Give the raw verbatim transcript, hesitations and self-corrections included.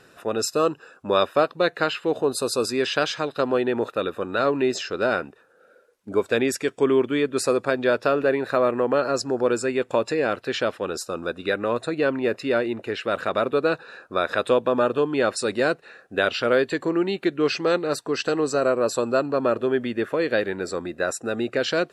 افغانستان موفق به کشف و خنثی‌سازی شش حلقه ماین مختلف و نو نیز شدند. گفتنی است که قلوردوی دویست و پنجاه تل در این خبرنامه از مبارزه قاطع ارتش افغانستان و دیگر نهادهای امنیتی این کشور خبر داده و خطاب به مردم می‌افزاید در شرایط کنونی که دشمن از کشتن و ضرر رساندن به مردم بی‌دفاع غیر نظامی دست نمی‌کشد،